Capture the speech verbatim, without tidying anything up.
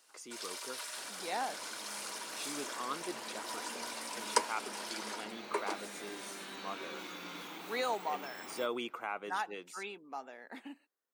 Roxy Roker? Yes. She was on the Jefferson, and she happened to be Lenny Kravitz's mother. Real mother. And Zoe Kravitz. Not dream mother.